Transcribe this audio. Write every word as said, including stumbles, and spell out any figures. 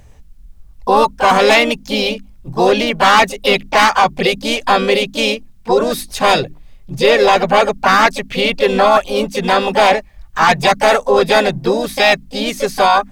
ओ कहलनि कि गोलीबाज एकटा अफ्रीकी अमेरिकी पुरुष छल जे लगभग पाँच फीट नौ इंच नमगर आ जकर ओजन दू सए तीस सँ